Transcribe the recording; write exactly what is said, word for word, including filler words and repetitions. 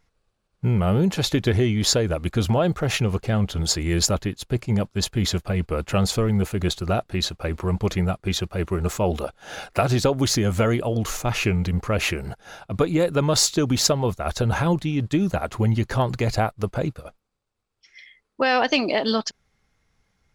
Hmm, I'm interested to hear you say that, because my impression of accountancy is that it's picking up this piece of paper, transferring the figures to that piece of paper and putting that piece of paper in a folder. That is obviously a very old-fashioned impression, but yet there must still be some of that. And how do you do that when you can't get at the paper? Well, I think a lot of